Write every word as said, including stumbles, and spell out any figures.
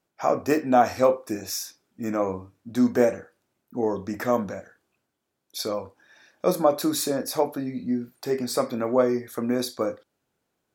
how didn't I help this, you know, do better or become better? So those are my two cents. Hopefully you've taken something away from this, but